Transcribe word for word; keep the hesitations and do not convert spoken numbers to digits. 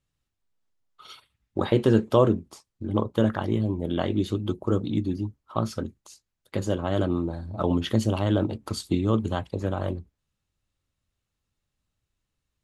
وحتة الطرد اللي أنا قلت لك عليها، إن اللعيب يصد الكرة بإيده، دي حصلت في كأس العالم، أو مش كأس العالم، التصفيات بتاعت كأس العالم.